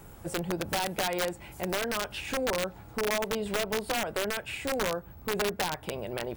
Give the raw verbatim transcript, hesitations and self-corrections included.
and who the bad guy is, and they're not sure who all these rebels are. They're not sure who they're backing in many